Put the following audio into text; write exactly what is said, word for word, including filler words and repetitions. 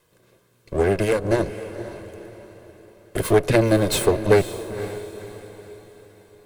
What did he have then? If we're ten minutes late